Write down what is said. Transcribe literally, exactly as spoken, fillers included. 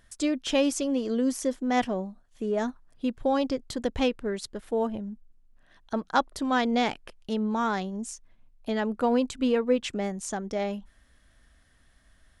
Still chasing the elusive metal, Thea, he pointed to the papers before him. I'm up to my neck in mines, and I'm going to be a rich man someday.